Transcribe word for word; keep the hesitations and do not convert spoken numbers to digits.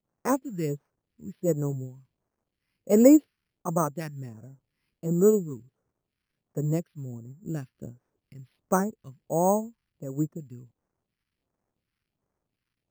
After this, we said no more, at least about that matter, and little Ruth, the next morning, left us, in spite of all that we could do.